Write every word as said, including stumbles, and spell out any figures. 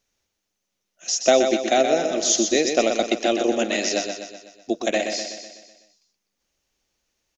Està ubicada al sud-est de la capital romanesa, Bucarest.